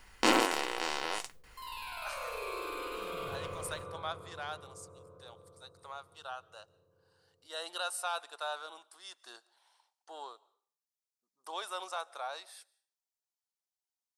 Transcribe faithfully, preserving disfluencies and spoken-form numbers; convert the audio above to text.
Aí consegue tomar virada no segundo tempo. Consegue tomar virada. E é engraçado que eu tava vendo no Twitter, pô, dois anos atrás,